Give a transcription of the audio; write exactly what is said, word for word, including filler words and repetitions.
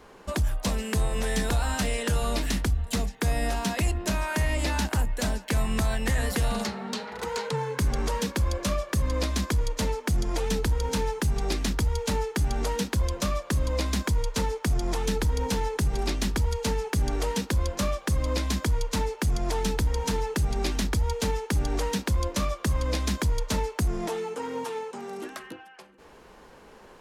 Cuando me bailo, yo pegadito a ella hasta que amaneció.